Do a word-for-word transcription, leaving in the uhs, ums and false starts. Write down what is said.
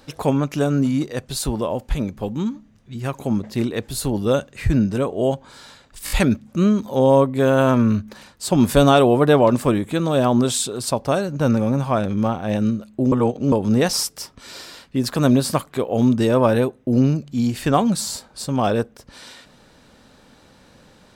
Velkommen til en ny episode av Pengepodden. Vi har kommet til episode hundre og femten, og eh, sommerferien er over, det var den forrige uken, og jeg og Anders satt her. Denne gangen har jeg med meg en ung og lovende gjest. Vi skal nemlig snakke om det å være ung i finans, som er et